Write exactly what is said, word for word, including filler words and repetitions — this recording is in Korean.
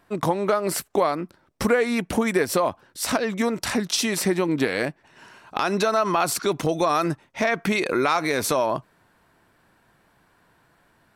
건강습관 프레이포이드에서 살균 탈취 세정제, 안전한 마스크 보관 해피락에서